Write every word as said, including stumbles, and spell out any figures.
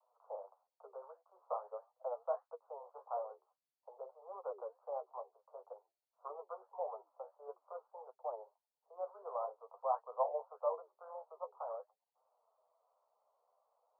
and delivery to Sarga and effect the change of pilots, and yet he knew that that chance might be taken. For the brief moments since he had first seen the plane, he had realized that the Black was almost without experience as a pilot,